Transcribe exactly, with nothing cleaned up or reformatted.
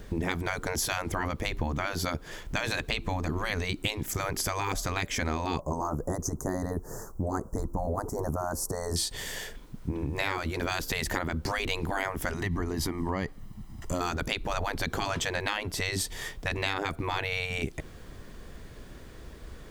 and have no concern for other people. Those are those are the people that really influenced the last election a lot. A lot of educated white people went to universities. Now, university is kind of a breeding ground for liberalism, right? Uh, the people that went to college in the nineties that now have money